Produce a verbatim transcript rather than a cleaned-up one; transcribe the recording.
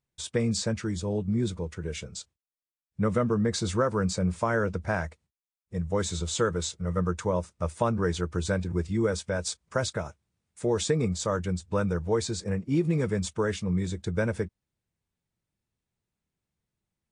Spain's centuries-old musical traditions. November mixes reverence and fire at the pack. In Voices of Service, November twelfth, a fundraiser presented with U S vets, Prescott. Four singing sergeants blend their voices in an evening of inspirational music to benefit